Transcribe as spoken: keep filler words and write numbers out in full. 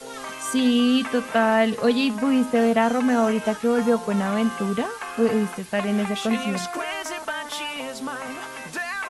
Sí, total. Oye, ¿y pudiste ver a Romeo ahorita que volvió con Aventura? ¿Pudiste estar en ese concierto?